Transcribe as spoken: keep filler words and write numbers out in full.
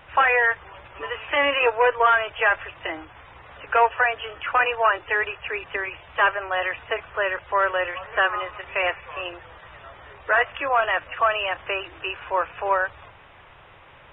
fire in the vicinity of Woodlawn and Jefferson. To go for engine twenty-one, thirty-three, thirty-seven, ladder six, ladder four, ladder seven is the fast team. Rescue one F twenty, F eight, B forty-four.